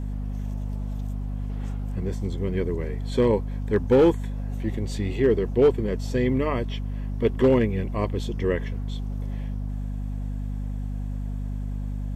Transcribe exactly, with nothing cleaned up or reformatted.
and this one's going the other way. So they're both, if you can see here, they're both in that same notch, but going in opposite directions.